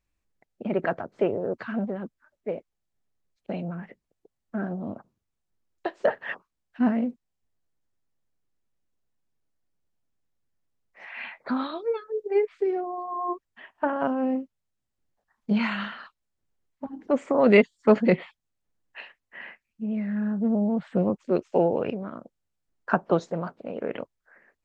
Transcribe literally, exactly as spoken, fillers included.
やり方っていう感じだったんで、すいません。あの、はい。そうなんですよ。はい。いやー、本当そうです、そうです。いやー、もうすごくこう、今、葛藤してますね、いろいろ。